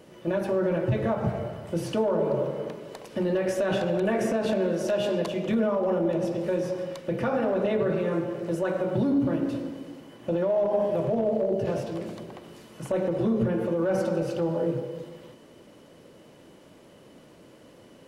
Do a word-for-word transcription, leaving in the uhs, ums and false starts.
And that's where we're going to pick up the story in the next session. And the next session is a session that you do not want to miss, because the covenant with Abraham is like the blueprint for the, all, the whole Old Testament. It's like the blueprint for the rest of the story.